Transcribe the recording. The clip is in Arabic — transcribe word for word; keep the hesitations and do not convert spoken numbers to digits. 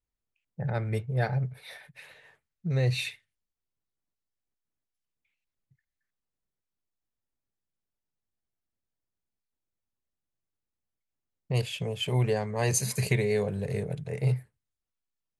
يا عمي يا عمي. ماشي. ماشي ماشي، قول يا عم، عايز تفتكر ايه ولا ايه ولا ايه؟